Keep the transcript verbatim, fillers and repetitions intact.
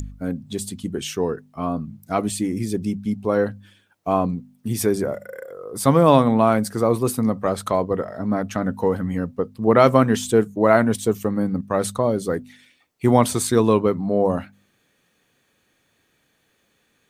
uh, just to keep it short. Um, obviously, he's a D P player. Um, he says uh, something along the lines, because I was listening to the press call, but I'm not trying to quote him here. But what I've understood, what I understood from him in the press call is like he wants to see a little bit more